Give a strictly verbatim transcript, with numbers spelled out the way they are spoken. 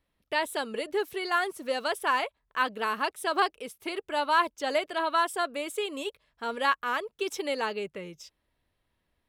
एकटा समृद्ध फ्रीलांस व्यवसाय आ ग्राहकसभक स्थिर प्रवाह चलैत रहबासँ बेसी नीक हमरा आन किछु नहि लगैत अछि।